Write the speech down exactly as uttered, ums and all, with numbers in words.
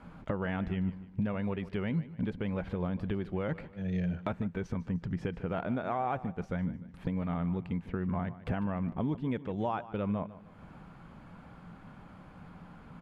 around him knowing what he's doing and just being left alone to do his work. Yeah, yeah. I think there's something to be said for that. And I think the same thing when I'm looking through my camera. I'm, I'm looking at the light, but I'm not